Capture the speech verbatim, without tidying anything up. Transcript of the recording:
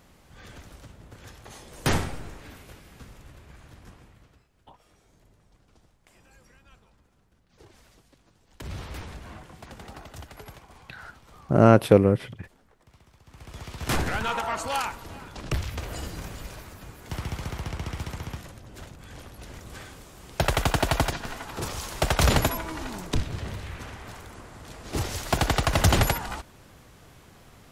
А, чलो шли. Граната пошла!